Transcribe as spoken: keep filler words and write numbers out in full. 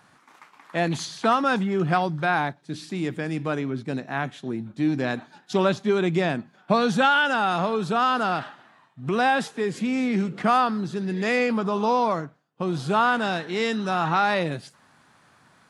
And some of you held back to see if anybody was going to actually do that. So let's do it again. Hosanna, Hosanna. Blessed is he who comes in the name of the Lord. Hosanna in the highest.